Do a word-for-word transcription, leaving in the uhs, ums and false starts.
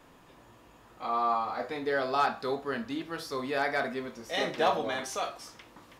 Uh, I think they're a lot doper and deeper. So yeah, I gotta give it to. And Devil Man sucks.